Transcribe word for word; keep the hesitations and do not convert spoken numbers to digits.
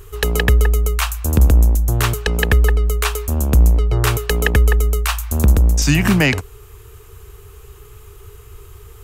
So you can make